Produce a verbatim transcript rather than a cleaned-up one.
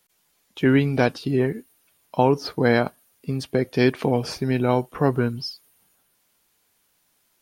During that year, halls were inspected for similar problems.